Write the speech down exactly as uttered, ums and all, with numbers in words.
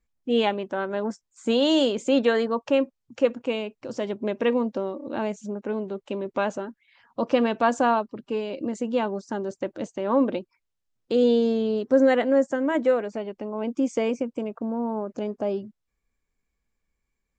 Sí, a mí también me gusta. Sí, sí, yo digo que, que, que, o sea, yo me pregunto, a veces me pregunto qué me pasa o qué me pasaba porque me seguía gustando este, este hombre. Y pues no era, no es tan mayor, o sea, yo tengo veintiséis y él tiene como treinta y